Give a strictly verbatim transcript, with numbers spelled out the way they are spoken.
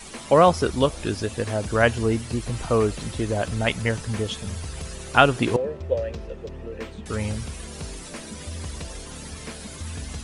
or else it looked as if it had gradually decomposed into that nightmare condition, out of the overflowings of the polluted stream.